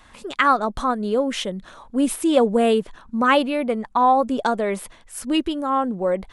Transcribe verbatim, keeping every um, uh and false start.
Looking out upon the ocean, we see a wave mightier than all the others, sweeping onward